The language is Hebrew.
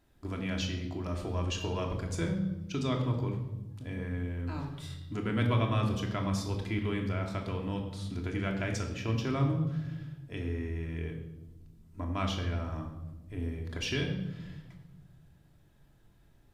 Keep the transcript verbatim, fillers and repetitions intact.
גווניה שהיא כולה אפורה ושחורה בקצה, פשוט זרקנו הכל. אאוץ'. ובאמת ברמה הזאת שכמה עשרות קילואים, זה היה אחת העונות, לדעתי זה הקיץ הראשון שלנו, ממש היה קשה.